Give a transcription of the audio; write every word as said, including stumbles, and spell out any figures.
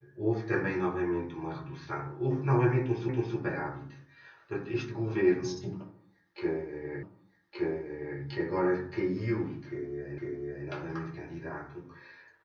Houve também novamente uma redução, houve novamente um, um superávit. Portanto, este governo Sim. que, que, que agora caiu e que, que é novamente candidato,